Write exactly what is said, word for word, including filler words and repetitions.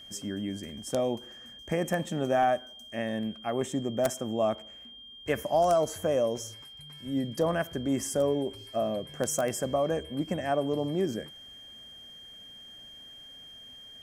you're using. So pay attention to that, and I wish you the best of luck. If all else fails, you don't have to be so uh, precise about it. We can add a little music.